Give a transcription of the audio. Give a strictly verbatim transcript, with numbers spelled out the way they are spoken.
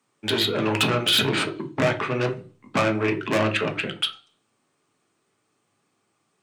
is an alternative backronym binary large object.